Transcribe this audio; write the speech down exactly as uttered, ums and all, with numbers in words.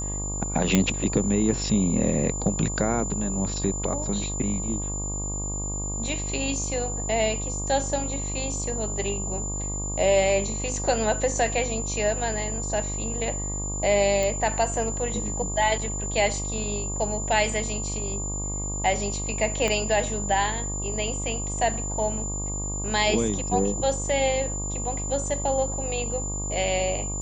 a gente fica meio assim, é complicado, né? Numa situação Puxa, difícil. difícil. É, que situação difícil, Rodrigo. É difícil quando uma pessoa que a gente ama, né, nossa filha, é, tá passando por dificuldade, porque acho que como pais a gente a gente fica querendo ajudar e nem sempre sabe como. Mas que Pois bom que é. você que bom que você falou comigo. É,